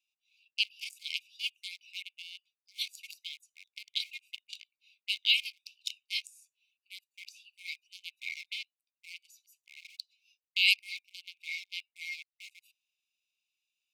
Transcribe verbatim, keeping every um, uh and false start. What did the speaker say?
It wasn't a kid that had to be less responsible than other function, and I didn't teach him this. And of course, he grew up in an environment where this was allowed. I grew up in an environment where